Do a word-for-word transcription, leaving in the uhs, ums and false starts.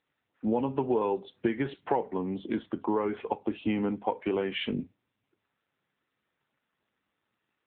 One of the world's biggest problems is the growth of the human population.